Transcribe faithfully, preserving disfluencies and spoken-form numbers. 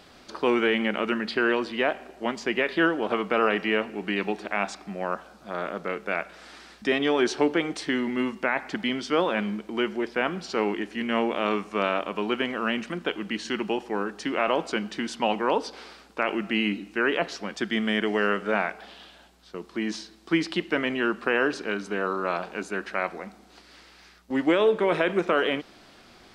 clothing and other materials yet. Once they get here, we'll have a better idea. We'll be able to ask more uh, about that. Daniel is hoping to move back to Beamsville and live with them. So if you know of, uh, of a living arrangement that would be suitable for two adults and two small girls, that would be very excellent to be made aware of that. So please, please keep them in your prayers as they're, uh, as they're traveling. We will go ahead with our annual